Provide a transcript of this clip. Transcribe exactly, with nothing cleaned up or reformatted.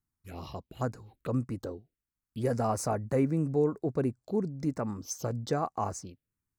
याः पादौ कम्पितौ यदा सा डैविंग् बोर्ड् उपरि कूर्दितं सज्जा आसीत्।